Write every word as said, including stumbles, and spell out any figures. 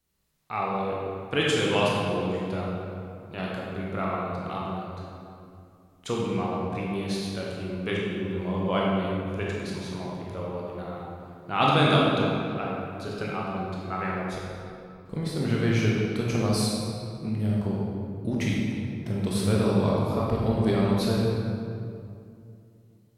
Ale prečo je vlastne dôležitá nejaká príprava na ten advent? Čo by malo priniesť takým bežným ľuďom, alebo aj mne, prečo by som sa mal pripravovať na, na advent a potom aj cez ten advent na Vianoce? Myslím, že vieš, že to, čo nás nejako učí tento svet, alebo ako chápe on Vianoce,